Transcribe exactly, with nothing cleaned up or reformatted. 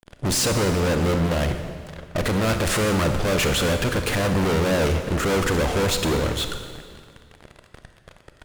We separated at midnight. I could not defer my pleasure, so I took a cab to Relay and drove to the horse dealer's.